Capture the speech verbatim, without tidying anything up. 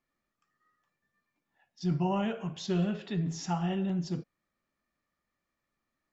The boy observed in silence.